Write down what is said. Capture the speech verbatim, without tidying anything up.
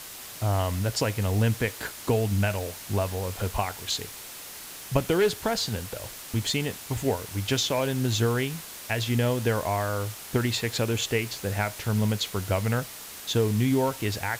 Um, that's like an Olympic gold medal level of hypocrisy. But there is precedent, though. We've seen it before. We just saw it in Missouri. As you know, there are thirty-six other states that have term limits for governor. So New York is actually